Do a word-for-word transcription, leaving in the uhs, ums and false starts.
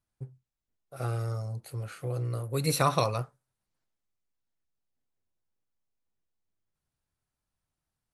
嗯，怎么说呢？我已经想好了。